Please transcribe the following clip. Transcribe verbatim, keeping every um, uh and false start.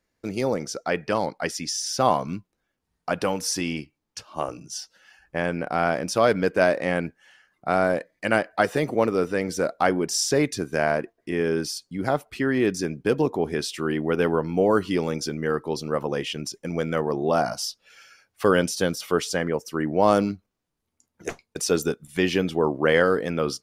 and healings. I don't. I see some. I don't see tons. And uh, and so I admit that. And uh, and I, I think one of the things that I would say to that is you have periods in biblical history where there were more healings and miracles and revelations and when there were less. For instance, First Samuel three one, it says that visions were rare in those